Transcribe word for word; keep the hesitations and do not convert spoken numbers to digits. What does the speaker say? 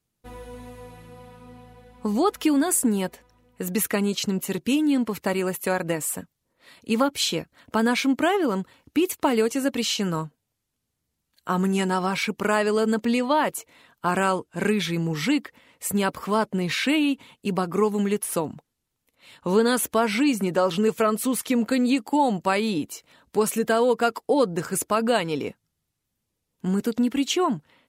«Водки у нас нет», — с бесконечным терпением повторила стюардесса. «И вообще, по нашим правилам, пить в полете запрещено». «А мне на ваши правила наплевать», — орал рыжий мужик с необхватной шеей и багровым лицом. «Вы нас по жизни должны французским коньяком поить, после того, как отдых испоганили». «Мы тут ни при чем»,